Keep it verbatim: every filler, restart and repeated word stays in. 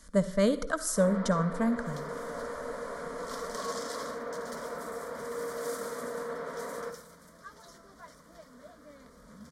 The Fate of Sir John Franklin.